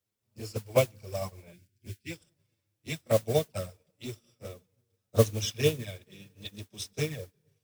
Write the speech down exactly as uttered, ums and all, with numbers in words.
не забывать главное. Ведь их, их работа, их размышления и не, не пустые.